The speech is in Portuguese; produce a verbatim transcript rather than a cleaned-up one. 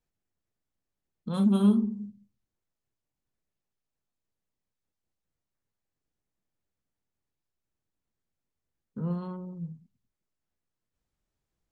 Uhum. Hum.